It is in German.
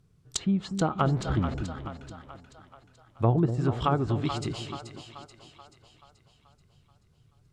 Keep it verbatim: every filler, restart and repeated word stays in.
Tiefster Antrieb. Warum ist diese Frage so wichtig?